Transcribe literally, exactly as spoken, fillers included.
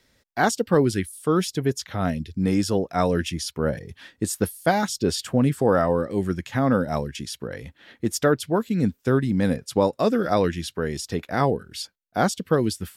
Astepro is a first-of-its-kind nasal allergy spray. It's the fastest twenty-four hour over-the-counter allergy spray. It starts working in thirty minutes, while other allergy sprays take hours. Astepro is the